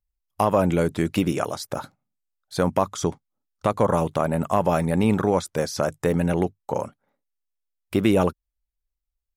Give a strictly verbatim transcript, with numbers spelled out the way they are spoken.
Avain löytyy kivijalasta. Se on paksu, takorautainen avain ja niin ruosteessa, ettei mene lukkoon. Kivijalka